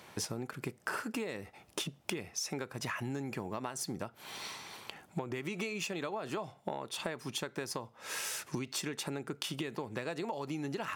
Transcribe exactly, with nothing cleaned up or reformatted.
에서는 그렇게 크게 깊게 생각하지 않는 경우가 많습니다. 뭐 내비게이션이라고 하죠. 어, 차에 부착돼서 위치를 찾는 그 기계도 내가 지금 어디 있는지를